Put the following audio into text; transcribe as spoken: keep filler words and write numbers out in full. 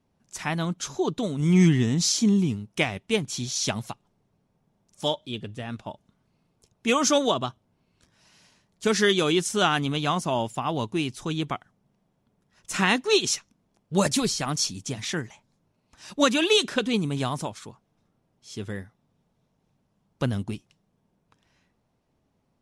才能触动女人心灵，改变其想法。 For example， 比如说我吧，就是有一次啊，你们杨嫂罚我跪搓衣板，才跪下，我就想起一件事来，我就立刻对你们杨嫂说：“媳妇儿，不能跪。